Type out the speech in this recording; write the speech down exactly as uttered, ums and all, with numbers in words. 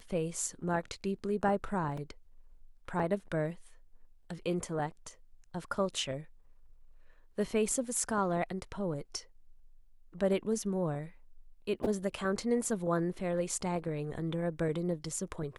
face marked deeply by pride, pride of birth, of intellect, of culture, the face of a scholar and poet. But it was more. It was the countenance of one fairly staggering under a burden of disappointment.